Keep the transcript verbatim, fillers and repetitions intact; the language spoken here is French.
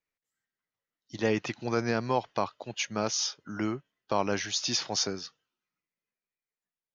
Il a été condamné à mort par contumace le par la justice française.